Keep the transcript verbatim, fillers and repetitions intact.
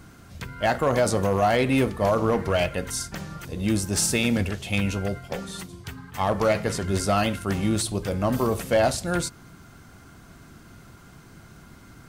Acro has a variety of guardrail brackets that use the same interchangeable post. Our brackets are designed for use with a number of fasteners